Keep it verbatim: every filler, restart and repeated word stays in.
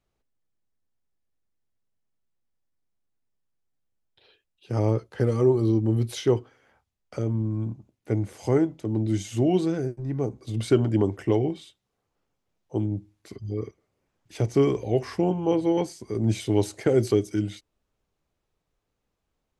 Ja, keine Ahnung, also man wird sich auch, ähm, wenn ein Freund, wenn man sich so sehr in jemand, also du bist ja mit jemandem close und äh, ich hatte auch schon mal sowas, äh, nicht sowas, eins zu eins ähnlich.